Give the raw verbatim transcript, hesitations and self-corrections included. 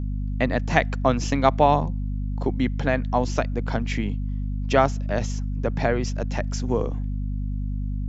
An attack on Singapore could be planned outside the country, just as the Paris attacks were.